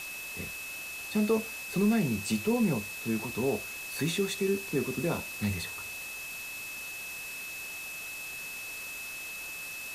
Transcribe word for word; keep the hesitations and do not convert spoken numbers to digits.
ちゃんとその前に自灯明ということを推奨しているということではないでしょうか。